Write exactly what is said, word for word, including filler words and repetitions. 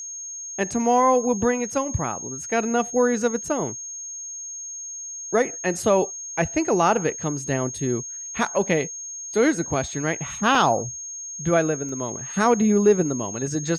And tomorrow will bring its own problems. It's got enough worries of its own. Right? And so I think a lot of it comes down to, how, okay, so here's the question, right? How do I live in the moment? How do you live in the moment? Is it just